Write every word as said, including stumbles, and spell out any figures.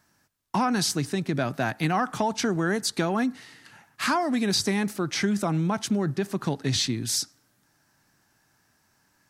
Honestly, think about that. In our culture, where it's going, how are we going to stand for truth on much more difficult issues?